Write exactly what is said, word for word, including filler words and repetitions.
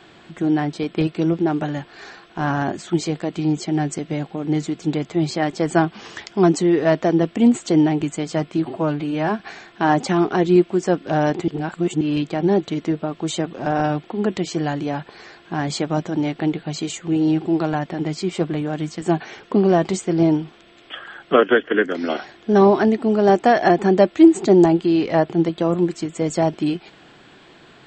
gyuna je de gelup nambala a sunje ka din chana je be ko ne ju tin de thwen sha cha jang ngan ju tan da prince chen nang gi che cha ti kholia a chang ari ku zap thwen nga ku ni jana de de ba ku shap kung ga tashilalia a sheba to ne kan di khashi shui kung ga la tan da chi shap la yori che jang kung ga la tiselen la tiselen damla no ani kung ga la ta tan da prince chen nang gi tan da gyor mu chi che cha di